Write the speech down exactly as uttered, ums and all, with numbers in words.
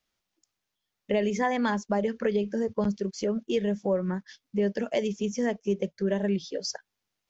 Realiza además varios proyectos de construcción y reforma de otros edificios de arquitectura religiosa.